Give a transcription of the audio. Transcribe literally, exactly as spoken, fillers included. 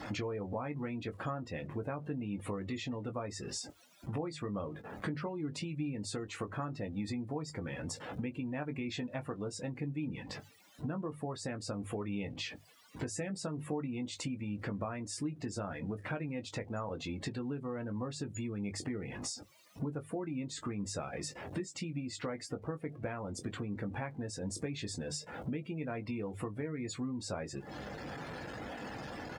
Enjoy a wide range of content without the need for additional devices. Voice Remote. Control your T V and search for content using voice commands, making navigation effortless and convenient. Number four. Samsung forty inch. The Samsung forty inch T V combines sleek design with cutting-edge technology to deliver an immersive viewing experience. With a forty inch screen size, this T V strikes the perfect balance between compactness and spaciousness, making it ideal for various room sizes.